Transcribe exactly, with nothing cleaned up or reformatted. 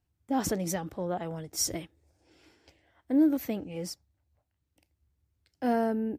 That's an example that I wanted to say. Another thing is, um,